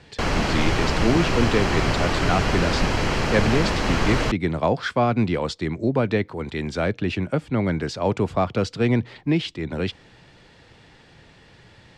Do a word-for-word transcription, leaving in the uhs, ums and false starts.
Sie ist ruhig und der Wind hat nachgelassen. Er bläst die giftigen Rauchschwaden, die aus dem Oberdeck und den seitlichen Öffnungen des Autofrachters dringen, nicht in Richtung